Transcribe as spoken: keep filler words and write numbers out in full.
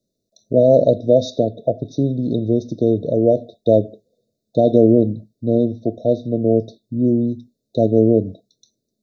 While at Vostok, Opportunity investigated a rock-dubbed Gagarin, named for cosmonaut Yuri Gagarin.